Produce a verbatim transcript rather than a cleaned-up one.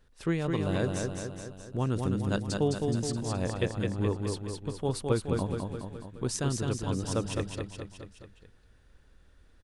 Three other lads, one of them that tall thin squire Edmund Wilkes, before spoken of, were sounded upon the subject.